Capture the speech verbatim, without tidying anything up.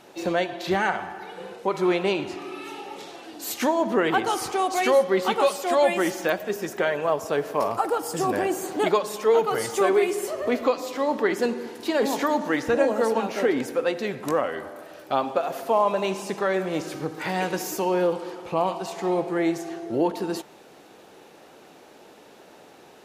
To make jam, what do we need? Strawberries. I got strawberries. Strawberries. You've got, got strawberries. strawberries, Steph. This is going well so far. I got strawberries. You've got strawberries. Got strawberries. So we, we've got strawberries. And do you know, oh. strawberries, they don't oh, grow on trees, good. but they do grow. Um, but a farmer needs to grow them. He needs to prepare the soil, plant the strawberries, water the